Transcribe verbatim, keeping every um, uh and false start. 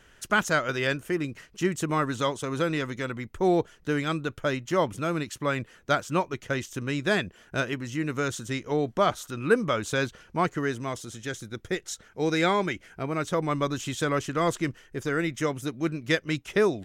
Spat out at the end, feeling due to my results I was only ever going to be poor doing underpaid jobs. No one explained that's not the case to me then. Uh, it was university or bust. And Limbo says, my careers master suggested the pits or the army. And when I told my mother, she said I should ask him if there are any jobs that wouldn't get me killed.